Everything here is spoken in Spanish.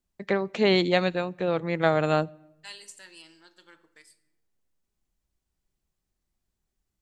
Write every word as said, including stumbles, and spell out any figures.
Creo que ya me tengo que dormir, la verdad. Dale, está bien, no te preocupes.